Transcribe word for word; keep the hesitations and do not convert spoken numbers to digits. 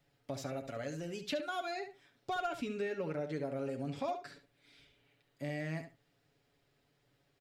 pasar a través de dicha nave para a fin de lograr llegar a Levon Hawk. Eh,